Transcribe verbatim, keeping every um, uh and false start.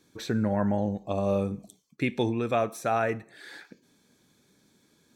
are normal. Uh, people who live outside